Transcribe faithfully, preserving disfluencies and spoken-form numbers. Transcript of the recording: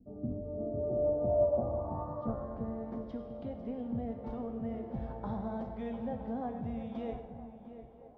चुपके चुपके दिल में तूने आग लगा दी ये